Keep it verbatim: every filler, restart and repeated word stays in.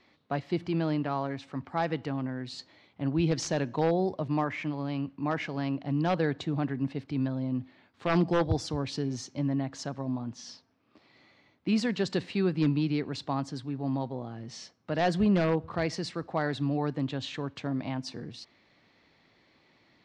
by fifty million dollars from private donors, and we have set a goal of marshaling, marshaling another two hundred fifty million dollars from global sources in the next several months. These are just a few of the immediate responses we will mobilize. But as we know, crisis requires more than just short-term answers.